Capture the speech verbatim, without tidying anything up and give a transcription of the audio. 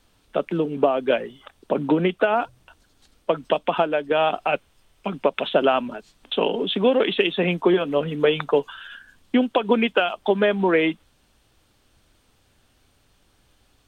tatlong bagay: paggunita, pagpapahalaga at pagpapasalamat. So siguro isa-isahin ko yun, no? Himayin ko. Yung paggunita, commemorate